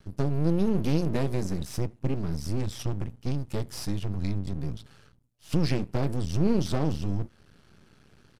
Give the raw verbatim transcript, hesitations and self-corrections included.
Então, ninguém deve exercer primazia sobre quem quer que seja no reino de Deus. Sujeitai-vos uns aos outros.